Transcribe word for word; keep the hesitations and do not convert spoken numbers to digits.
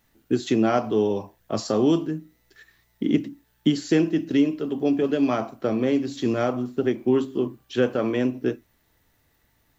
destinado à saúde, e, e cento e trinta do Pompeu de Mato, também destinado esse recurso diretamente